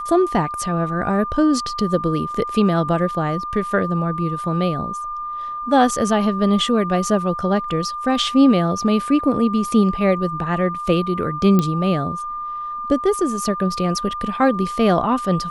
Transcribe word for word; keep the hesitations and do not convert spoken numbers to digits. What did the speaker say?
Some facts, however, are opposed to the belief that female butterflies prefer the more beautiful males. Thus, as I have been assured by several collectors, fresh females may frequently be seen paired with battered, faded, or dingy males. But this is a circumstance which could hardly fail often to